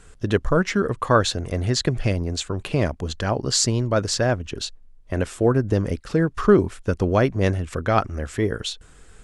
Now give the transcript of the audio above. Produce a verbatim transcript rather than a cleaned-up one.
The departure of Carson and his companions from camp was doubtless seen by the savages, and afforded them a clear proof that the white men had forgotten their fears.